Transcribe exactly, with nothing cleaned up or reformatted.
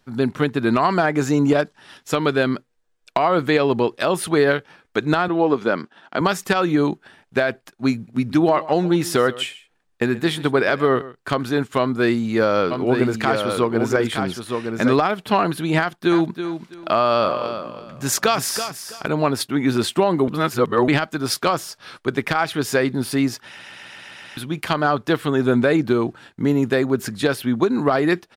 been printed in our magazine yet. Some of them are available elsewhere, but not all of them. I must tell you that we, we do our own research in addition to whatever comes in from the uh, from organiz- the, uh, organizations. organizations. And a lot of times we have to, have to uh, discuss, discuss, I don't want to use a stronger word, we have to discuss with the kashrus agencies. We come out differently than they do, meaning they would suggest we wouldn't write it,